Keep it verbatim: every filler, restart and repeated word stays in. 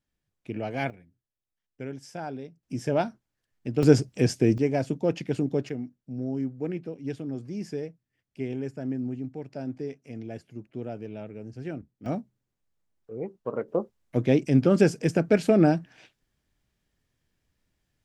que lo agarren. Pero él sale y se va. Entonces, este, llega a su coche, que es un coche muy bonito, y eso nos dice que él es también muy importante en la estructura de la organización, ¿no? Sí, correcto. Ok, entonces, esta persona